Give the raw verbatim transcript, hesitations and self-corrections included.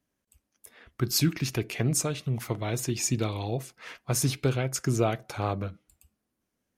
Bezüglich der Kennzeichnung verweise ich Sie darauf, was ich bereits gesagt habe.